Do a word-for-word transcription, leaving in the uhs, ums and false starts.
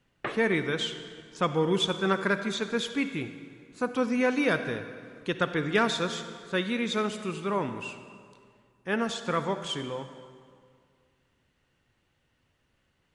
Χέριδες, θα μπορούσατε να κρατήσετε σπίτι, θα το διαλύατε και τα παιδιά σας θα γύριζαν στους δρόμους. Ένα στραβό ξύλο